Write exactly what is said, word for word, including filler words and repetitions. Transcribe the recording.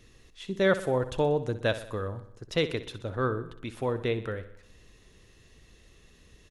She therefore told the deaf girl to take it to the herd before daybreak.